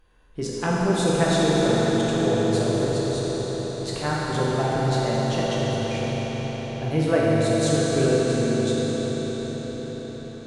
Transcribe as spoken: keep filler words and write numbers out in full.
His ample Circassian throat was torn in some places, his cap was on the back of his head, Chechen fashion, and his leggings had slipped below his knees.